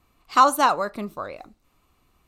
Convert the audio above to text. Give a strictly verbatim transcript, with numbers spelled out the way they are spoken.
How's that working for you?